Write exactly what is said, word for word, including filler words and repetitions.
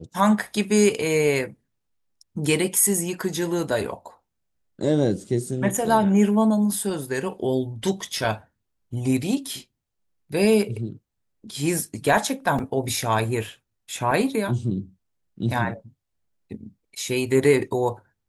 Tank gibi e, gereksiz yıkıcılığı da yok. Evet, Mesela kesinlikle. Nirvana'nın sözleri oldukça lirik ve his, gerçekten o bir şair. Şair ya. Yani şeyleri o